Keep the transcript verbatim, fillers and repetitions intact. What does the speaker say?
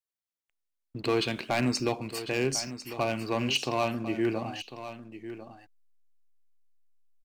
Durch ein kleines Loch im Fels fallen Sonnenstrahlen in die Höhle ein.